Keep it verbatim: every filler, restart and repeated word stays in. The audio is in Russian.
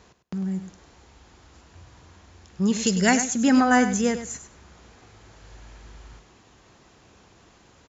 Нифига себе молодец.